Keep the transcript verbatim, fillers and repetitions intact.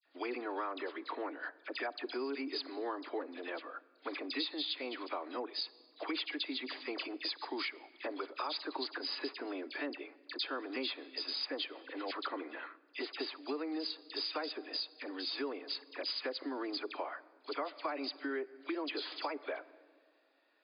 waiting around every corner, adaptability is more important than ever. When conditions change without notice, quick strategic thinking is crucial, and with obstacles consistently impending, determination is essential in overcoming them. It's this willingness, decisiveness, and resilience that sets Marines apart. With our fighting spirit, we don't just fight battles.